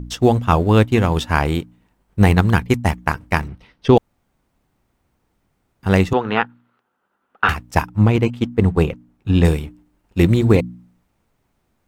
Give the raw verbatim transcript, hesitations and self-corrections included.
ช่วง power ที่เราใช้ในน้ำหนักที่แตกต่างกันช่วงอะไรช่วงเนี้ยอาจจะไม่ได้คิดเป็นเวทเลยหรือมีเวท